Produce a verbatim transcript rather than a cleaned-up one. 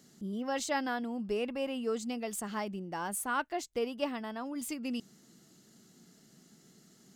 ಈ ವರ್ಷ ನಾನು ಬೇರ್ಬೇರೆ ಯೋಜ್ನೆಗಳ್ ಸಹಾಯದಿಂದ ಸಾಕಷ್ಟ್ ತೆರಿಗೆ ಹಣನ ಉಳ್ಸಿದೀನಿ.